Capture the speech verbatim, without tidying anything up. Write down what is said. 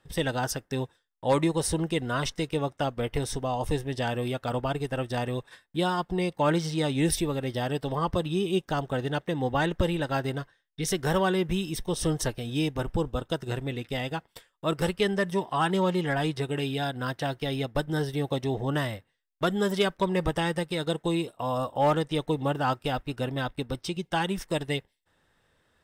से लगा सकते हो। ऑडियो को सुन के नाश्ते के वक्त आप बैठे हो, सुबह ऑफिस में जा रहे हो या कारोबार की तरफ जा रहे हो या अपने कॉलेज या यूनिवर्सिटी वगैरह जा रहे हो, तो वहाँ पर ये एक काम कर देना, अपने मोबाइल पर ही लगा देना, जिससे घर वाले भी इसको सुन सकें। ये भरपूर बरकत घर में लेके आएगा और घर के अंदर जो आने वाली लड़ाई झगड़े या नाचा क्या या बदनजरियों का जो होना है, बदनजरी आपको हमने बताया था कि अगर कोई औरत या कोई मर्द आके आपके घर में आपके बच्चे की तारीफ कर दे